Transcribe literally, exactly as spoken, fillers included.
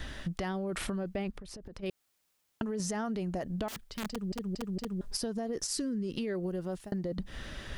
downward from a bank precipitation, resounding that dark tinted so that it soon the ear would have offended.